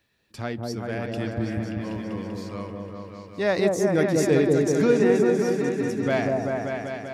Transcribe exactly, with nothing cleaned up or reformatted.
types of ad campaigns and logos. So yeah, it's like you said, it's good and it's bad.